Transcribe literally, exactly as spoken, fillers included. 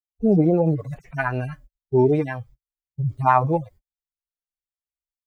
ผู้มีลมหยดทานนะรู้หรือยังดาวด้วย